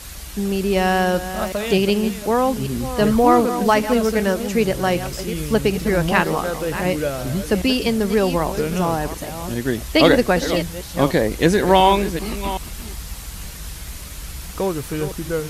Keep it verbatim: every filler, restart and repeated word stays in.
media oh, dating world, the more likely we're going to treat it like flipping through a catalog, right? Mm-hmm. So be in the real world is all I would say. I agree. Thank okay. you for the question. Okay, is it wrong? Go to